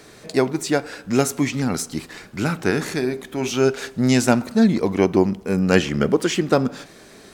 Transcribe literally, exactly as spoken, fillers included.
I audycja dla spóźnialskich, dla tych, którzy nie zamknęli ogrodu na zimę, bo coś im tam